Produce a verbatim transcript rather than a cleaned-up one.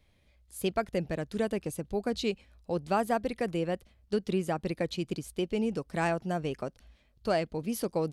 Сепак температурата ќе се покачи од два зарез девет до три зарез четири степени до крајот на векот. Тоа е повисоко од